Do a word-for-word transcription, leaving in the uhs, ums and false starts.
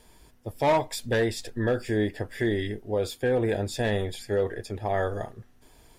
The Fox-based Mercury Capri was fairly unchanged throughout its entire run.